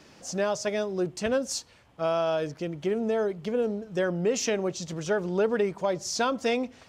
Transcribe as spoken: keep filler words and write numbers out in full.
It's now second lieutenants. Uh, is going to give them their, giving them their mission, which is to preserve liberty. Quite something.